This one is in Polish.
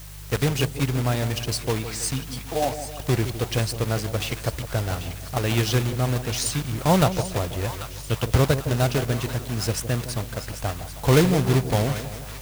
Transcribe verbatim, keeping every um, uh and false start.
Ja wiem, że firmy mają jeszcze swoich C E O, których to często nazywa się kapitanami, ale jeżeli mamy też C E O na pokładzie, no to product manager będzie takim zastępcą kapitana. Kolejną grupą